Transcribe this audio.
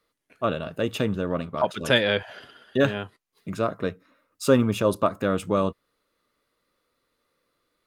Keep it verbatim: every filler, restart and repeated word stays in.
I don't know. They changed their running back. Hot potato. Like, yeah, yeah, exactly. Sony Michel's back there as well.